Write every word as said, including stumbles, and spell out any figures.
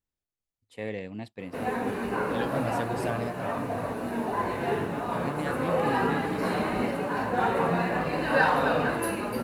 Chévere, una experiencia muy bonita. ¿Qué es lo que más te gusta en ese trabajo? A ver, mira, como que